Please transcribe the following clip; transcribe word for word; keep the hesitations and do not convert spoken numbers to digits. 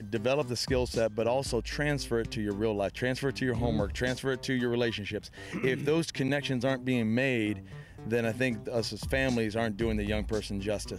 develop the skill set, but also transfer it to your real life, transfer it to your homework, transfer it to your relationships. If those connections aren't being made, then I think us as families aren't doing the young person justice.